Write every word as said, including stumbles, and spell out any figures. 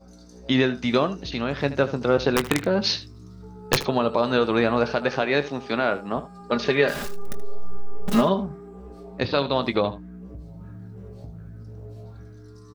Y del tirón, si no hay gente a centrales eléctricas, es como el apagón del otro día, ¿no? Deja, dejaría de funcionar, ¿no? ¿Cuál sería? ¿No? Es automático.